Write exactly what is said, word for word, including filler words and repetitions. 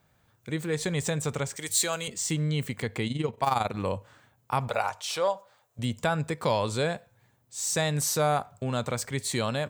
Riflessioni senza trascrizioni significa che io parlo a braccio di tante cose senza una trascrizione,